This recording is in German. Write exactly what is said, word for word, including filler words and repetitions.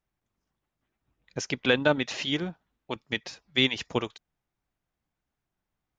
Es gibt Länder mit viel und mit wenig Produktion.